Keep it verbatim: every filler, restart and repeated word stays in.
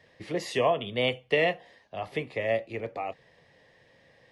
riflessioni nette affinché il reparto